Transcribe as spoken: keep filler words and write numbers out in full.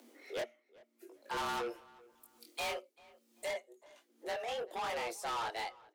Yep. Um, and the, the main point I saw that